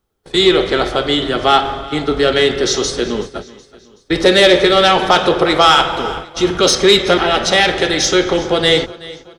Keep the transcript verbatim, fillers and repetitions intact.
Vero che la famiglia va indubbiamente sostenuta. Ritenere che non è un fatto privato, circoscritto alla cerchia dei suoi componenti,